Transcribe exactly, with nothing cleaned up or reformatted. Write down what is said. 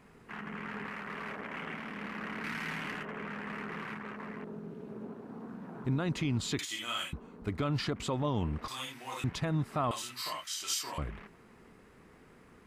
In nineteen sixty-nine, the gunships alone claimed more than ten thousand trucks destroyed.